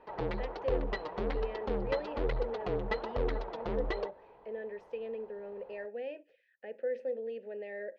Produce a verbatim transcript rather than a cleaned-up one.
perspective and really helping them be more comfortable in understanding their own airway. I personally believe when they're